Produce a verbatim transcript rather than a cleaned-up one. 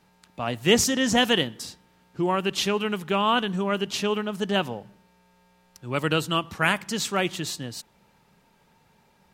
By this it is evident who are the children of God and who are the children of the devil. Whoever does not practice righteousness